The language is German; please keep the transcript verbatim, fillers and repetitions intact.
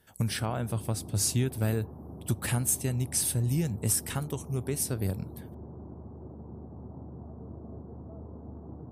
und schau einfach, was passiert, weil du kannst ja nichts verlieren. Es kann doch nur besser werden.